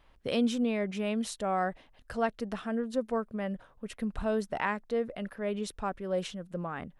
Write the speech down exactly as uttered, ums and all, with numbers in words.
The engineer, James Starr, had collected the hundreds of workmen which composed the active and courageous population of the mine.